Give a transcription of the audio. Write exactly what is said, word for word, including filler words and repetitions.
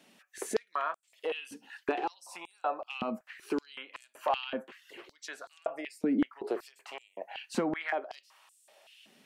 Sigma is the L C M of three and five, which is obviously equal to fifteen. So we have a